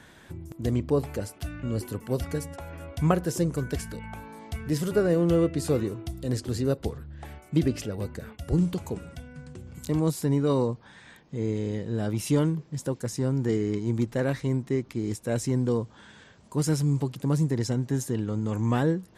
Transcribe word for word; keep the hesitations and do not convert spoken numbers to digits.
de mi podcast, nuestro podcast, Martes en Contexto. Disfruta de un nuevo episodio en exclusiva por vivexlahuaca punto com. Hemos tenido eh, la visión, esta ocasión, de invitar a gente que está haciendo cosas un poquito más interesantes de lo normal,